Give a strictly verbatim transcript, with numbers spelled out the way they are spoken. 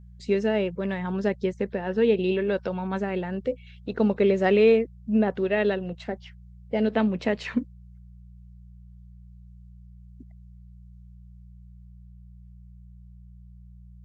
minuciosa de, bueno, dejamos aquí este pedazo y el hilo lo toma más adelante y como que le sale natural al muchacho, ya no tan muchacho.